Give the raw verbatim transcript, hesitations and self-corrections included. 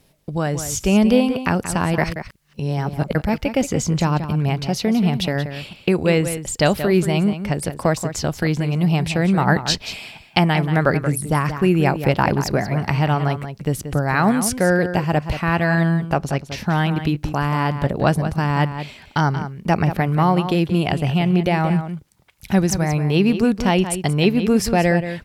was standing outside yeah, the chiropractic assistant job in Manchester, New Hampshire. It was still freezing because, of course, it's still freezing in New Hampshire in March. And I remember exactly the outfit I was wearing. I had on like this brown skirt that had a pattern that was like trying to be plaid, but it wasn't plaid, um, that my friend Molly gave me as a hand-me-down. I was wearing navy blue tights, a navy blue sweater,